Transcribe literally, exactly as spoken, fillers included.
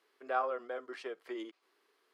dollar membership fee.